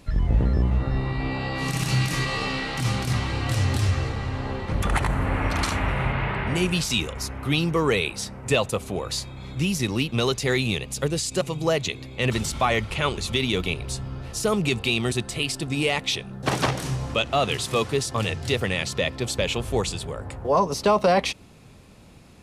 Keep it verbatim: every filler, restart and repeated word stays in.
Navy SEALs, Green Berets, Delta Force. These elite military units are the stuff of legend and have inspired countless video games. Some give gamers a taste of the action, but others focus on a different aspect of Special Forces work. Well, the stealth action